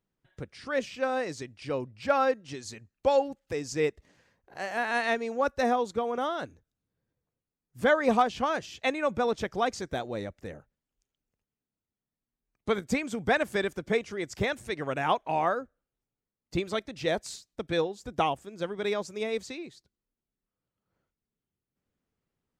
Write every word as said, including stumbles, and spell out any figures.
Patricia? Is it Joe Judge? Is it both? Is it, I, I mean, what the hell's going on? Very hush-hush. And, you know, Belichick likes it that way up there. But the teams who benefit if the Patriots can't figure it out are teams like the Jets, the Bills, the Dolphins, everybody else in the A F C East.